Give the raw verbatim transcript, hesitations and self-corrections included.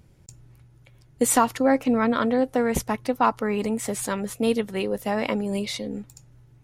The software can run under the respective operating systems natively without emulation.